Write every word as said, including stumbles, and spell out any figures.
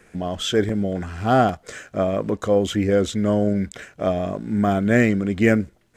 I'll set him on high uh, because he has known uh, my name. And again,